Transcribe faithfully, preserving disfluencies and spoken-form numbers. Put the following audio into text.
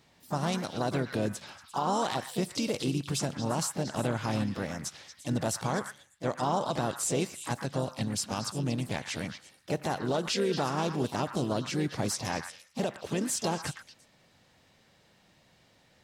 Fine leather goods, all at fifty to eighty percent less than other high-end brands. And the best part? They're all about safe, ethical, and responsible manufacturing. Get that luxury vibe without the luxury price tag. Hit up quince dot com.